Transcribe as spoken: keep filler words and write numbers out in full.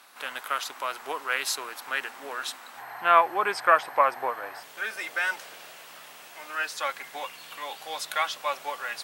than the Crash the Pods boat race, so it's made it worse. Now, what is Crash the Pods boat race? It is the event on the racetrack at boat, called Crash the Pods boat race.